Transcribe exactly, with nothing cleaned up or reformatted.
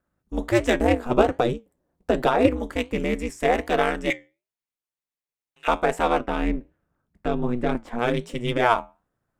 मूंखे जॾहिं ख़बर पई त गाइड मूंखे किले जी सैर कराइण जे पैसा वरिता आहिनि त मुंहिंजा छह ई छिजी विया।